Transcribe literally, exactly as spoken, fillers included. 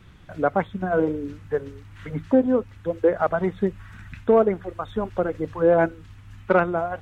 la página del, del ministerio, donde aparece toda la información para que puedan trasladarse